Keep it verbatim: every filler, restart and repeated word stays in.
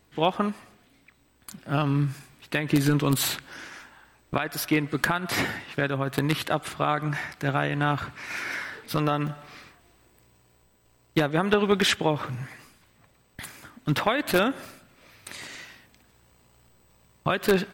gesprochen. Ähm, ich denke, die sind uns weitestgehend bekannt. Ich werde heute nicht abfragen, der Reihe nach, sondern ja, wir haben darüber gesprochen. Und heute, heute